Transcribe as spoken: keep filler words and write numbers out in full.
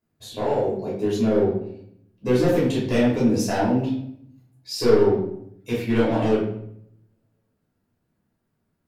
At all, like, there's no there's nothing to dampen the sound, so if you don't want other